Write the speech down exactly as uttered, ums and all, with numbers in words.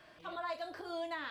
ทำอะไรกลางคืนอ่ะ